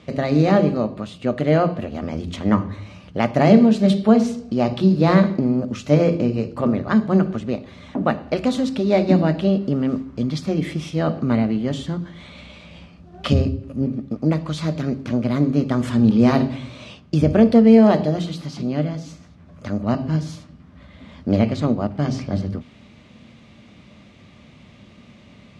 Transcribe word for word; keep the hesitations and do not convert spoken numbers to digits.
que traía, digo, pues yo creo, pero ya me ha dicho no, la traemos después y aquí ya mmm, usted eh, come. Ah, bueno, pues bien. Bueno, el caso es que ya llego aquí y me, en este edificio maravilloso, que una cosa tan, tan grande, tan familiar, y de pronto veo a todas estas señoras tan guapas. Mira que son guapas las de tu...